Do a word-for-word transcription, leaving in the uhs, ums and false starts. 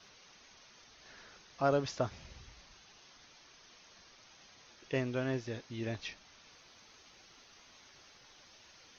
Arabistan. Endonezya. İğrenç.